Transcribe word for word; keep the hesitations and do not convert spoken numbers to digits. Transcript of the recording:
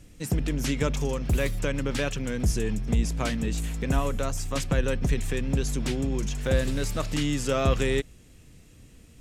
Ist mit dem Siegerthron, Black, deine Bewertungen sind mies peinlich. Genau das, was bei Leuten fehlt, findest du gut. Wenn es nach dieser Regel